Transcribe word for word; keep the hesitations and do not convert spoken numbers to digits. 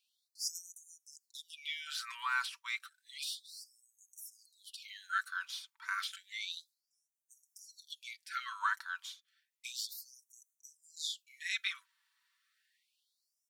News in the last week. Tower Records passed away. Tower Records is maybe